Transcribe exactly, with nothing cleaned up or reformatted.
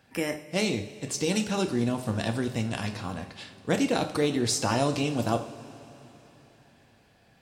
Get. Hey, it's Danny Pellegrino from Everything Iconic. Ready to upgrade your style game without...